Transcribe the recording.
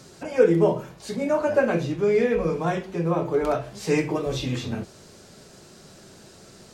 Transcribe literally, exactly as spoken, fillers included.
何よりも次の方が自分よりもうまいっていうのは、これは成功の印なんです。